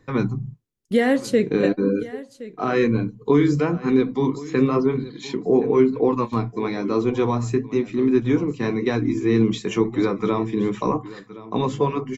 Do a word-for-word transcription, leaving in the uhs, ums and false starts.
Demedim. Gerçekten. Ee, aynen. O yüzden hani bu senin az önce şimdi o, o yüzden oradan aklıma geldi. Az önce bahsettiğim filmi de diyorum ki hani gel izleyelim işte çok güzel dram filmi falan. Ama sonra